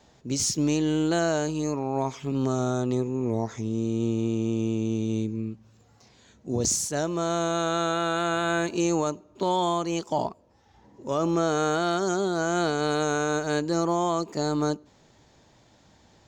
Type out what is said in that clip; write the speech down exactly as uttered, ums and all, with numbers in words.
Bismillahirrahmanirrahim. Was-samaa'i wat-tariq. Wa ma adraka mat